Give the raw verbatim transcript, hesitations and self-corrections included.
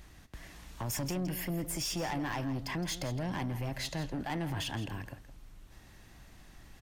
Außerdem befindet sich hier eine eigene Tankstelle, eine Werkstatt und eine Waschanlage.